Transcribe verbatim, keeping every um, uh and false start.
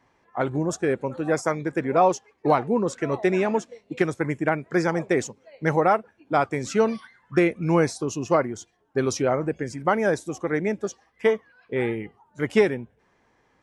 algunos que de pronto ya están deteriorados o algunos que no teníamos y que nos permitirán precisamente eso, mejorar la atención de nuestros usuarios, de los ciudadanos de Pensilvania, de estos corregimientos que eh, requieren